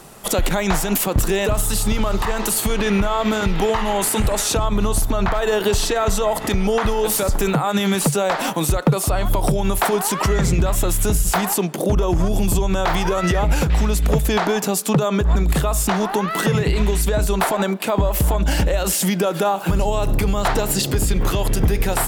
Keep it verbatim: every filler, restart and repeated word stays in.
Da keinen Sinn verdreht. Dass sich niemand kennt, ist für den Namen Bonus. Und aus Scham benutzt man bei der Recherche auch den Modus. Er fährt den Anime-Style und sagt das einfach ohne voll zu cringen. Das heißt, das ist wie zum Bruder Hurensohn erwidern. Ja, cooles Profilbild hast du da mit nem krassen Hut und Brille. Ingos Version von dem Cover von Er ist wieder da. Mein Ohr hat gemacht, dass ich bisschen brauchte, dicker